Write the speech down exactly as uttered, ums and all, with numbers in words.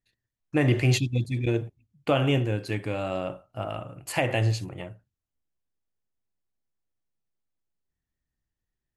那你平时的这个锻炼的这个呃菜单是什么样？